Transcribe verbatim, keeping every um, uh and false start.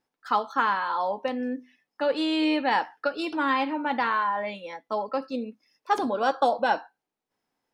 ขาวๆเป็นเก้าอี้แบบเก้าอี้ไม้ธรรมดาอะไรอย่างเงี้ยโต๊ะก็กินถ้าสมมติว่าโต๊ะแบบ